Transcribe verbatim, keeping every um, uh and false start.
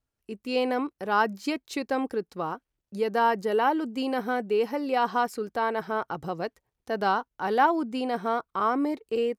इत्येनं राज्यच्युतं कृत्वा, यदा जलालुद्दीनः देहल्याः सुल्तानः अभवत्, तदा अलाउद्दीनः आमिर् ए.